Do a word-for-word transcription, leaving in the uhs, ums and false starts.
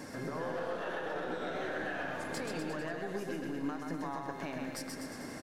Team, whatever we do, we must involve the parents.